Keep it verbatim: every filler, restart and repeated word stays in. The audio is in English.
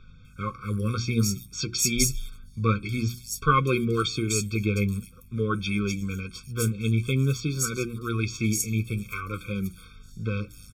I, I want to see him succeed, but he's probably more suited to getting more G League minutes than anything this season. I didn't really see anything out of him that